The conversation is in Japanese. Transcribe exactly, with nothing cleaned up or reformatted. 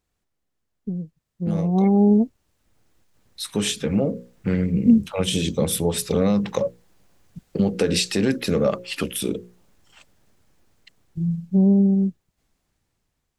うんなんか、ね少しでも、うえ。うんん、楽しい時間を過ごせたらなとか思ったりしてるっていうのが一つ。うん